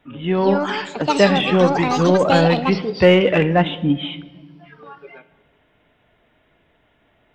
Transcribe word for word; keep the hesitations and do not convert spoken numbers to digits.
Io Sergio Buso Giuseppe Lachny.